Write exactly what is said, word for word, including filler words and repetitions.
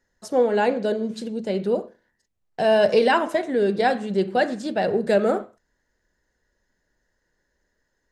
À ce moment-là, il nous donne une petite bouteille d'eau. Euh, et là, en fait, le gars du Déquad, il dit bah, au gamin,